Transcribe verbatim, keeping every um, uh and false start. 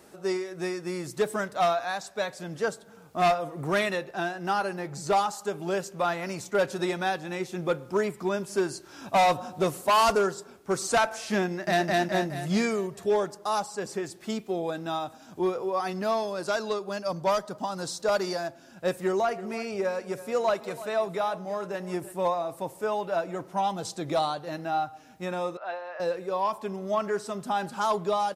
The, the, these different uh, aspects, and just uh, granted, uh, not an exhaustive list by any stretch of the imagination, but brief glimpses of the Father's perception and, and, and view towards us as His people. And uh, I know as I went embarked upon this study, uh, if you're like me, uh, you feel like you failed God more than you've uh, fulfilled uh, your promise to God. And uh, you know, uh, you often wonder sometimes how God